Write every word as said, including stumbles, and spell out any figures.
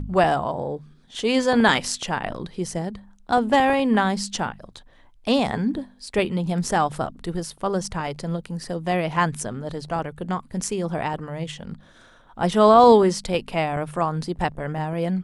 "Well, she's a nice child," he said, "a very nice child." And, straightening himself up to his fullest height and looking so very handsome that his daughter could not conceal her admiration, "I shall always take care of Phronsie Pepper, Marian.